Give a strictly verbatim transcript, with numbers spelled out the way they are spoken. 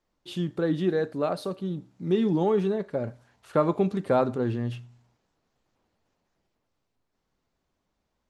pra ir direto lá, só que meio longe, né, cara? Ficava complicado pra gente.